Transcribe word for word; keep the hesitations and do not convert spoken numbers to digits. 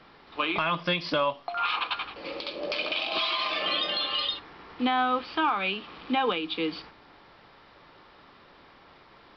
Please? I don't think so. No, sorry. No H's.